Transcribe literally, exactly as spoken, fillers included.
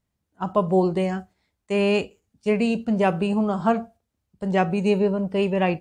ਆਪਾਂ ਬੋਲਦੇ ਹਾਂ। ਅਤੇ ਜਿਹੜੀ ਪੰਜਾਬੀ ਹੁਣ ਹਰ ਪੰਜਾਬੀ ਦੇ ਵੀ ਕਈ ਵੈਰਾਈਟੀ